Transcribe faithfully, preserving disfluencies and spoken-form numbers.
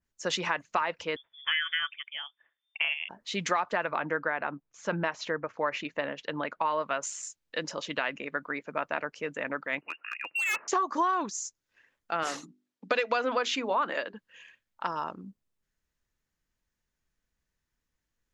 So she had five kids. She dropped out of undergrad a semester before she finished. And like all of us, until she died, gave her grief about that, her kids and her grandkids. So close. Um, but it wasn't what she wanted. Um,